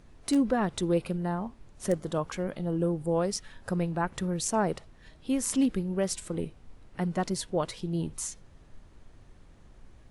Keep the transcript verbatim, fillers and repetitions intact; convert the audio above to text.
"Too bad to wake him now," said the doctor in a low voice, coming back to her side. "He is sleeping restfully, and that is what he needs."